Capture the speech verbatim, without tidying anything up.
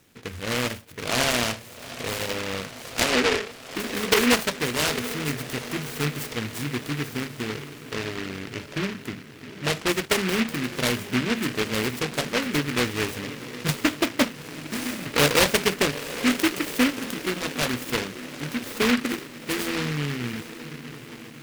terrestre lá. É, e daí nessa pegada, assim, de que é tudo sempre escondido, tudo sempre é, oculto, uma coisa também que me traz dúvidas, né? Eu sou um cara das dúvidas às vezes, né? é, essa questão, por que que sempre que tem uma aparição, por que sempre tem um,